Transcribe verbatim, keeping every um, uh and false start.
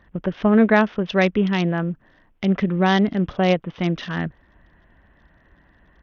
but the phonograph was right behind them and could run and play at the same time.